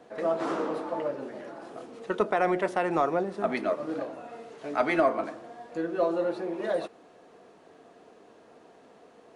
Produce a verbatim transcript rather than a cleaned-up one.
Sir तो parameter सारे normal है सर? अभी नॉर्मल है, अभी नॉर्मल है। फिर भी ऑब्जर्वेशन के लिए